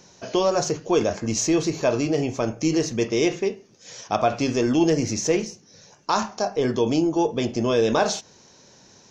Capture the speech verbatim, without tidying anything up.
todas las escuelas, liceos y jardines infantiles B T F a partir del lunes dieciséis hasta el domingo veintinueve de marzo.